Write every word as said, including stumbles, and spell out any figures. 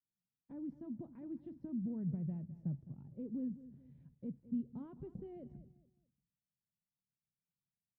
I was so bo- I was just so bored by that subplot. It was, it's the opposite